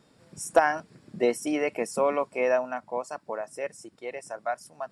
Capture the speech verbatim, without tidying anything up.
Stan decide que solo queda una cosa por hacer si quiere salvar su matrimonio.